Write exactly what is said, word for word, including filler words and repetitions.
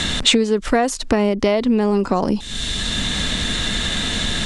She was oppressed by a dead melancholy.